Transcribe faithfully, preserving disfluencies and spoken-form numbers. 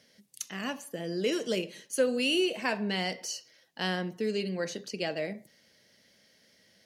Absolutely. So we have met um, through leading worship together.